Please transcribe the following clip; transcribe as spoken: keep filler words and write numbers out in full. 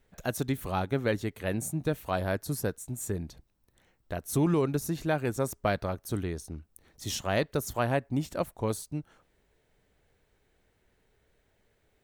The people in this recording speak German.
also die Frage, welche Grenzen der Freiheit zu setzen sind. Dazu lohnt es sich, Larissas Beitrag zu lesen. Sie schreibt, dass Freiheit nicht auf Kosten